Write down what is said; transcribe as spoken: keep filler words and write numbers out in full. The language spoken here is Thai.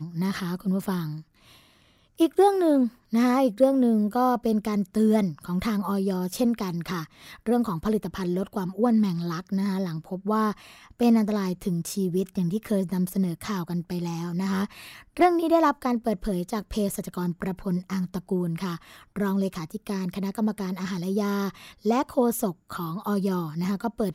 นะคะคุณผู้ฟังอีกเรื่องนึงนะคะอีกเรื่องนึงก็เป็นการเตือนของทางอย.เช่นกันค่ะเรื่องของผลิตภัณฑ์ลดความอ้วนแมงลักนะคะหลังพบว่าเป็นอันตรายถึงชีวิตอย่างที่เคยนำเสนอข่าวกันไปแล้วนะคะเรื่องนี้ได้รับการเปิดเผยจากเภสัชกรประพลอังตระกูลค่ะรองเลขาธิการคณะกรรมการอาหารและยาและโฆษกของอย.นะคะก็เปิด